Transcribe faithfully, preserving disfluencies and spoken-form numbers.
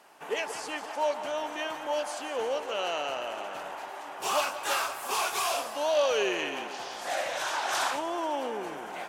Esse fogão me emociona. Bota fogo! Dois! Um!